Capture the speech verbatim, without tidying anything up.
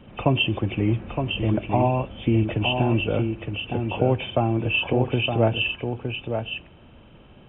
Consequently, Consequently, in R. C. Constanza, the court found a stalker's threat